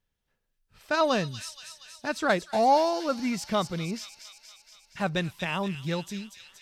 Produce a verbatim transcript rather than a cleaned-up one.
Felons. That's right. All of these companies have been found guilty